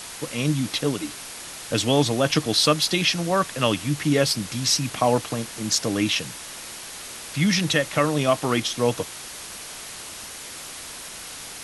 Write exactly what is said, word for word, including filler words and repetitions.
and utility, as well as electrical substation work and all U P S and D C power plant installation. Fusion Tech currently operates throughout the